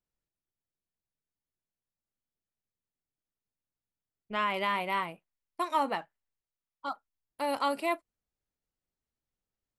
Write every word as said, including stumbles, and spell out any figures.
ได้ได้ได้ต้องเอาแบบเอาเออเอาแค่